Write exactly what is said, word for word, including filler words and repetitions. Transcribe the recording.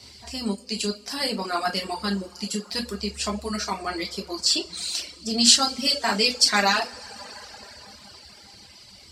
মুক্তিযোদ্ধা এবং আমাদের মহান মুক্তিযুদ্ধের প্রতি সম্পূর্ণ সম্মান রেখে বলছি যে নিঃসন্দেহে তাদের ছাড়া